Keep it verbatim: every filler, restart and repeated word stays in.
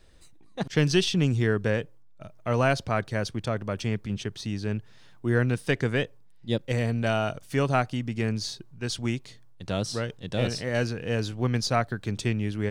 Transitioning here a bit, uh, our last podcast, we talked about championship season. We are in the thick of it. Yep. And uh, field hockey begins this week. It does. Right? It does. And as as women's soccer continues, we